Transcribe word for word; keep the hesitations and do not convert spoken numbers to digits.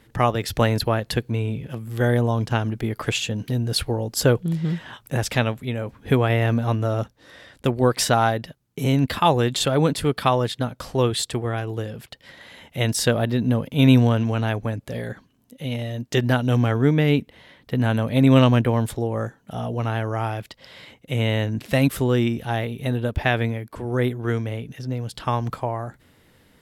Probably explains why it took me a very long time to be a Christian in this world. So mm-hmm. that's kind of, you know, who I am on the the work side. In college, so I went to a college not close to where I lived. And so I didn't know anyone when I went there and did not know my roommate, did not know anyone on my dorm floor uh, when I arrived. And thankfully, I ended up having a great roommate. His name was Tom Carr.